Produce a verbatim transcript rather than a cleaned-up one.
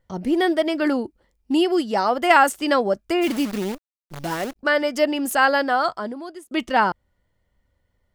ಅಭಿನಂದನೆಗಳು! ನೀವು ಯಾವ್ದೇ ಆಸ್ತಿನ ಒತ್ತೆ ಇಡ್ದಿದ್ರೂ ಬ್ಯಾಂಕ್ ಮ್ಯಾನೇಜರ್ ನಿಮ್ ಸಾಲನ ಅನುಮೋದಿಸ್ಬಿಟ್ರಾ?!